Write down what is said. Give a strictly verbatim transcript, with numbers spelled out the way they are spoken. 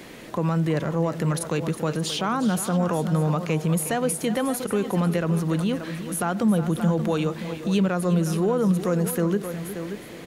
Командир роти морської піхоти США на саморобному макеті місцевості демонструє командирам взводів задум майбутнього бою. Їм разом із взводом Збройних сил